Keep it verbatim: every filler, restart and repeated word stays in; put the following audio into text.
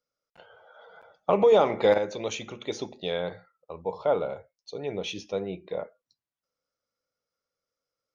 Albo Jankę, co nosi krótkie suknie, albo Helę, co nie nosi stanika.